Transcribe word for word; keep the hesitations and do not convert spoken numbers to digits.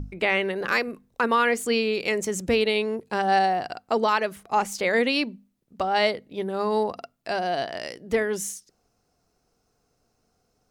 again, and I'm I'm honestly anticipating uh, a lot of austerity, but, you know, uh, there's